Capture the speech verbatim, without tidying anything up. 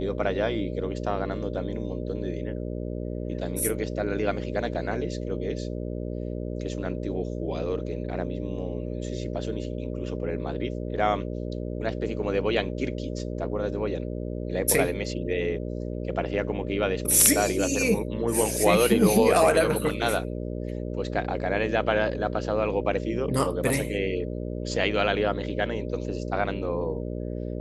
he ido para allá y creo que está ganando también un montón de dinero. Y también creo que está en la Liga Mexicana Canales, creo que es, que es un antiguo jugador que ahora mismo, no sé si pasó ni incluso por el Madrid. Era una especie como de Bojan Kirkic, ¿te acuerdas de Bojan? En la época sí. de Messi, de, que parecía como que iba a despuntar, sí. iba a ser muy, muy buen jugador sí. y luego ahora no. como nada. Pues a Canales le ha, le ha pasado algo parecido, no, lo que pasa es que se ha ido a la Liga Mexicana y entonces está ganando